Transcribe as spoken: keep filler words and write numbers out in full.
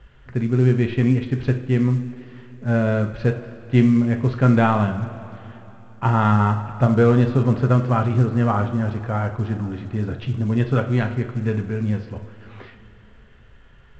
které byly vyvěšený ještě před tím, před tím jako skandálem. A tam bylo něco, on se tam tváří hrozně vážně a říká, jako, že důležité je začít, nebo něco takového, nějaké jako debilní heslo.